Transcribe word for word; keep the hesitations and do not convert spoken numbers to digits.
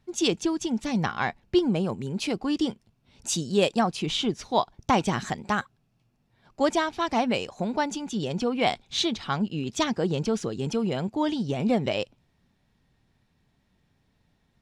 界究竟在哪儿，并没有明确规定，企业要去试错，代价很大。国家发改委宏观经济研究院市场与价格研究所研究员郭立言认为，